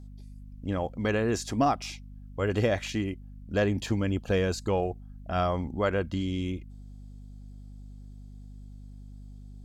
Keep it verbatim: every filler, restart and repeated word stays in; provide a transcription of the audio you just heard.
you know, whether it is too much, whether they're actually letting too many players go, um, whether the